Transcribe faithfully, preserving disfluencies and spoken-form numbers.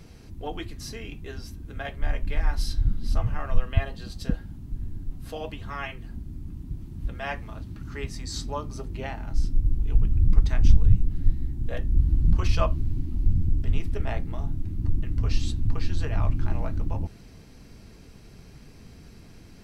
what we can see is the magmatic gas somehow or another manages to fall behind the magma, creates these slugs of gas, it would potentially, that push up beneath the magma and push, pushes it out kind of like a bubble.